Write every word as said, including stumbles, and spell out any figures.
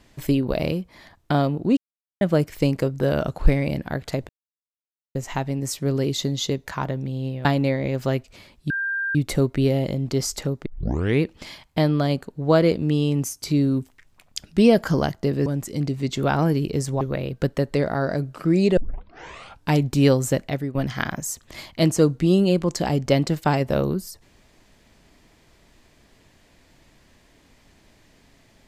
healthy way. Um, we kind of like think of the Aquarian archetype as having this relationship dichotomy, binary of like utopia and dystopia, right? And like what it means to be a collective is one's individuality is one way, but that there are agreed ideals that everyone has. And so being able to identify those